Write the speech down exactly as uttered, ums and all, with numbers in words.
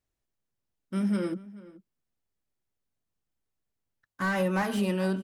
Uhum. Ah, eu imagino. Eu,